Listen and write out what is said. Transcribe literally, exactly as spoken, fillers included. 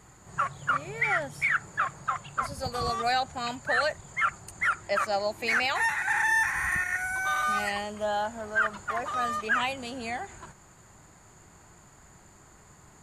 He is. This is a little Royal Palm Pullet. It's a little female. And uh, her little boyfriend's behind me here.